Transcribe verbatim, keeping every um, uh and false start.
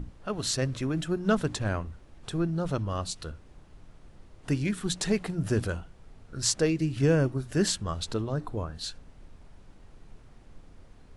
I will send you into another town, to another master. The youth was taken thither, and stayed a year with this master likewise.